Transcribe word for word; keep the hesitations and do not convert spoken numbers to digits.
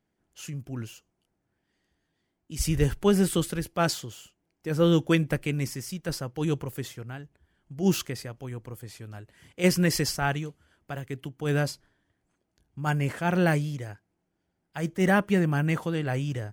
su impulso. Y si después de estos tres pasos te has dado cuenta que necesitas apoyo profesional, busca ese apoyo profesional. Es necesario para que tú puedas manejar la ira. Hay terapia de manejo de la ira